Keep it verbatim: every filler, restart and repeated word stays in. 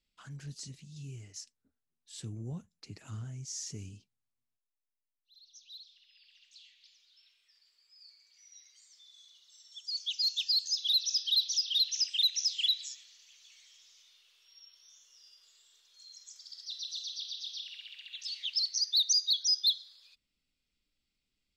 hundreds of years. So what did I see?